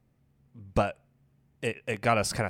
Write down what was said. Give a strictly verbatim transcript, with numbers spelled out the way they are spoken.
but it, it got us kind